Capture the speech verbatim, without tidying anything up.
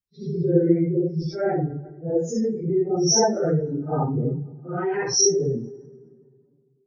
to be very good friend, uh, simply because separated from him by accident.